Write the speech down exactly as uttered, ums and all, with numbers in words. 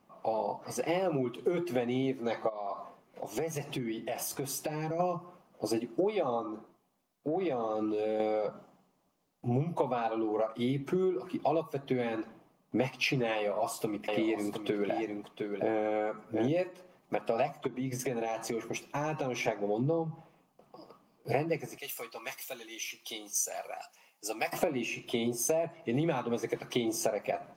az elmúlt ötven évnek a, a vezetői eszköztára az egy olyan, olyan ö, munkavállalóra épül, aki alapvetően megcsinálja azt, amit kérünk azt, tőle. Kérünk tőle. Ö, miért? Mert a legtöbb X-generációs, most általánosságban mondom, rendelkezik egyfajta megfelelési kényszerrel. Ez a megfelelési kényszer, én imádom ezeket a kényszereket.